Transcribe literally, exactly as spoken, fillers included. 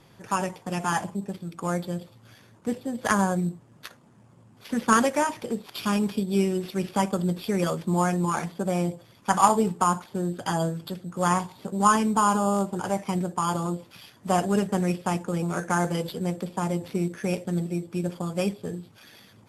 product that I bought. I think this is gorgeous. This is, um, Sonograph is trying to use recycled materials more and more. So they have all these boxes of just glass wine bottles and other kinds of bottles that would have been recycling or garbage, and they've decided to create them in these beautiful vases.